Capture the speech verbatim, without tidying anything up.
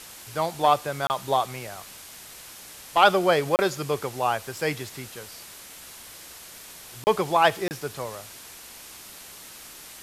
Don't blot them out, blot me out. By the way, what is the book of life? The sages teach us. The book of life is the Torah.